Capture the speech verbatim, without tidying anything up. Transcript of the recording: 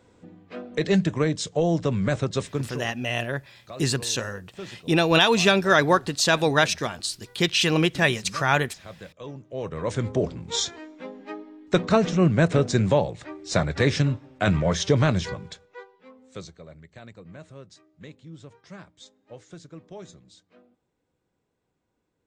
It integrates all the methods of control, for that matter, is absurd. You know, when I was younger, I worked at several restaurants. The kitchen, let me tell you, it's crowded. Have their own order of importance. The cultural methods involve sanitation and moisture management. Physical and mechanical methods make use of traps or physical poisons.